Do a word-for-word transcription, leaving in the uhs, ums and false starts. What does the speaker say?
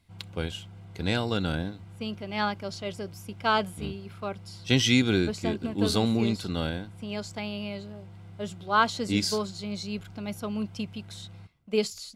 Pois, canela, não é? Sim, canela, aqueles cheiros adocicados hum. e fortes. Gengibre, que usam muito, não é? Sim, eles têm as, as bolachas Isso. e os bolos de gengibre, que também são muito típicos destes,